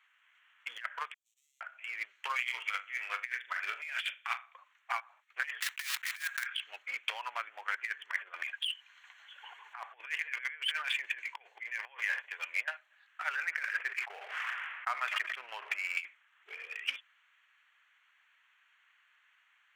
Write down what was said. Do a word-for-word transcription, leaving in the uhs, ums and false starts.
για πρώτη η πρώην Ιουγκοσλαβική Δημοκρατία της Μακεδονίας αποδέχεται ότι δεν θα χρησιμοποιεί το όνομα Δημοκρατία της Μακεδονίας. Αποδέχεται βεβαίως ένα συνθετικό που είναι Βόρεια Μακεδονία, αλλά είναι καταθετικό. Άμα σκεφτούμε ότι ε,